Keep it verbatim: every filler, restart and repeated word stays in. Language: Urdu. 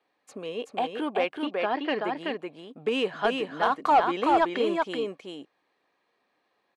میں ایکروبیٹ کی کارکردگی بے حد ناقابل یقین تھی۔